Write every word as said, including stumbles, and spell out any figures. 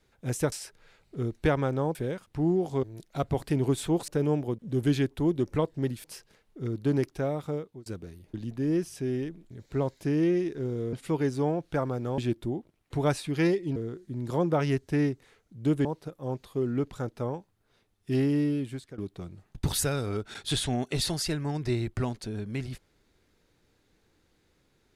un cercle euh, permanent faire pour euh, apporter une ressource, un nombre de végétaux, de plantes mellifères, euh, de nectar euh, aux abeilles. L'idée, c'est planter euh, une floraison permanente de végétaux pour assurer une, une grande variété de végétaux entre le printemps et jusqu'à l'automne. Pour ça, euh, ce sont essentiellement des plantes mellifères.